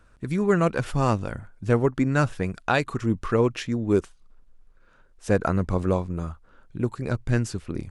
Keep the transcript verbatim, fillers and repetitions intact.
If you were not a father, there would be nothing I could reproach you with," said Anna Pavlovna, looking up pensively.